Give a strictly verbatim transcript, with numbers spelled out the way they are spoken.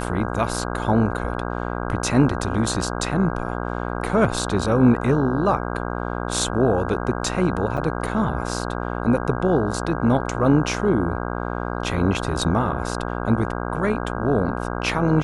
Siegfried, thus conquered, pretended to lose his temper, cursed his own ill luck, swore that the table had a cast, and that the balls did not run true, changed his mast, and with great warmth challenged